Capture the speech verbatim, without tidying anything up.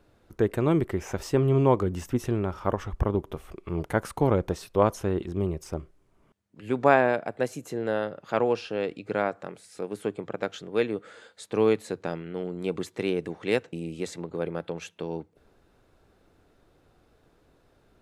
экономикой совсем немного действительно хороших продуктов. Как скоро эта ситуация изменится? Любая относительно хорошая игра там, с высоким production value строится там, ну, не быстрее двух лет. И если мы говорим о том, что